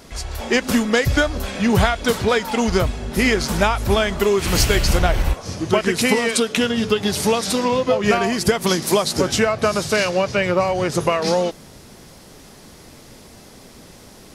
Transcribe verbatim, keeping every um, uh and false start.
If you make them, you have to play through them. He is not playing through his mistakes tonight. You think but he's flustered, Kenny? You think he's flustered a little bit? Oh, yeah, no, he's definitely flustered. But you have to understand, one thing is always about role.